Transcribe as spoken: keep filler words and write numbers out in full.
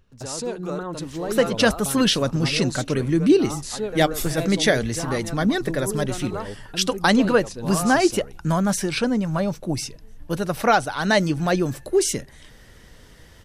Кстати, часто слышу от мужчин, которые влюбились, я то есть, отмечаю для себя эти моменты, когда смотрю фильм, что они говорят, вы знаете, но она совершенно не в моем вкусе. Вот эта фраза «она не в моем вкусе»,